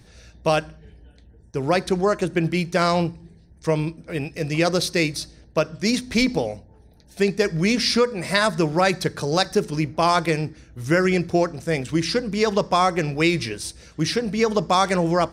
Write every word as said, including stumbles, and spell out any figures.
But the right to work has been beat down from in, in the other states. But these people think that we shouldn't have the right to collectively bargain very important things. We shouldn't be able to bargain wages. We shouldn't be able to bargain over our